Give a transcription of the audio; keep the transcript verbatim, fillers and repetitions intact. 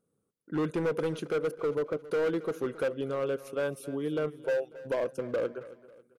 L'ultimo principe vescovo cattolico fu il cardinale Franz Wilhelm von Wartenberg.